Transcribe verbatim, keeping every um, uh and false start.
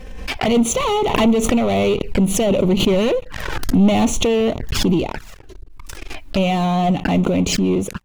And instead, I'm just going to write, instead over here, master P D F. And I'm going to use